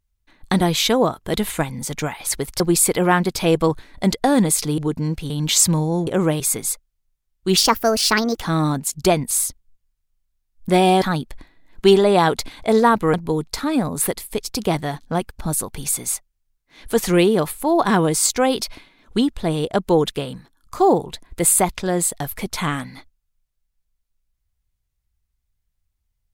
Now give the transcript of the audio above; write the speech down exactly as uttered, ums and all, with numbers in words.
And I show up at a friend's address with we sit around a table and earnestly wooden pinch small erasers. We shuffle shiny cards dense. There type. We lay out elaborate board tiles that fit together like puzzle pieces. For three or four hours straight, we play a board game called The Settlers of Catan.